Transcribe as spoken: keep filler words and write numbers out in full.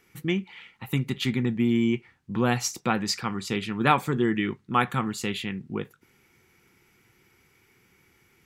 with me. I think that you're going to be blessed by this conversation. Without further ado, my conversation with